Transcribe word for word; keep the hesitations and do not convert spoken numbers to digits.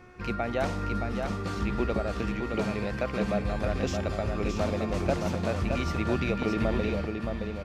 Kaki panjang, kaki panjang seribu delapan ratus tujuh puluh milimeter, lebar enam ratus delapan puluh lima milimeter, serta tinggi seribu tiga puluh lima milimeter.